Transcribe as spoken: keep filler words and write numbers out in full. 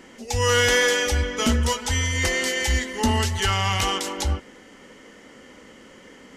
Cuenta conmigo ya.